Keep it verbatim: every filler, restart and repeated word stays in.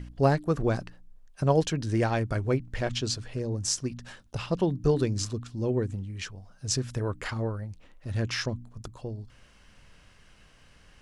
Black with wet, and altered to the eye by white patches of hail and sleet, the huddled buildings looked lower than usual, as if they were cowering and had shrunk with the cold.